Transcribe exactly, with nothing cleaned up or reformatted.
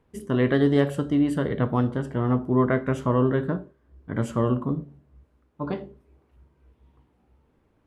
তাহলে এটা যদি একশো তিরিশ হয় এটা পঞ্চাশ, কেননা পুরোটা একটা সরল রেখা, এটা সরল কোণ। ওকে,